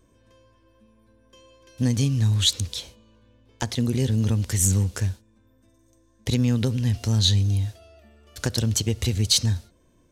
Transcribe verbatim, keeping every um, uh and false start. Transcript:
Надень наушники, отрегулируй громкость звука, прими удобное положение, в котором тебе привычно.